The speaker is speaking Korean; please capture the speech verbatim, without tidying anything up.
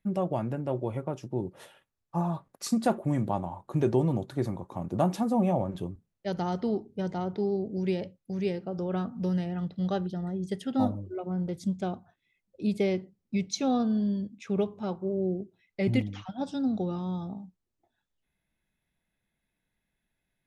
한다고 안 된다고 해가지고, 아, 진짜 고민 많아. 근데 너는 어떻게 생각하는데? 난 찬성이야, 완전. 야, 나도, 야, 나도 우리 애, 우리 애가 너랑, 너네 애랑 동갑이잖아. 이제 초등학교 어, 올라가는데 진짜 이제 유치원 졸업하고 애들이 다 음, 사주는 거야.